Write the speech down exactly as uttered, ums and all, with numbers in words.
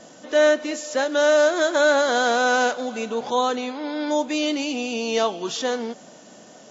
تأتي السماء بدخان مبين يغشى